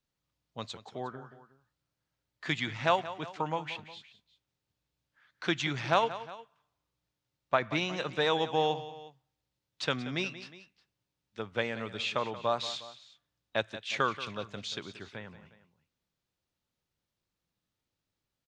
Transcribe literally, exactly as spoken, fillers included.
once a quarter? Could you help with promotions? Could you help by being available to meet the van or the shuttle bus at the church and let them sit with your family?